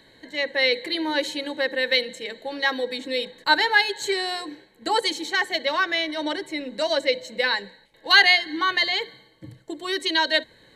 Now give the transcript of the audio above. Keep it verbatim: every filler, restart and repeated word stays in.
Pe crimă și nu pe prevenție, cum ne-am obișnuit. Avem aici douăzeci și șase de oameni omorâți în douăzeci de ani. Oare mamele cu puiuții n-au drept?